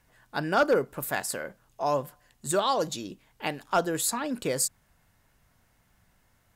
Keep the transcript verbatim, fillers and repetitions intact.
Another professor of zoology and other scientists